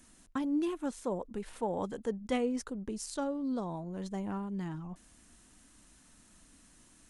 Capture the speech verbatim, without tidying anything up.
I never thought before that the days could be so long as they are now.